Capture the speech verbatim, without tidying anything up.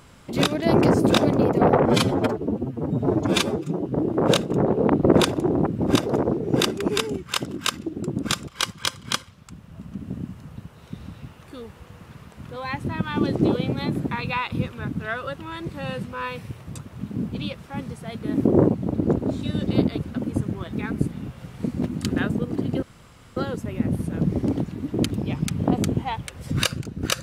Ci vuole anche sto nido. Cool. The last time I was doing this, I got hit in the throat with one because my idiot friend decided to shoot it a, a piece of wood downstairs. That was a little too close, I guess. So, yeah, that's what happens.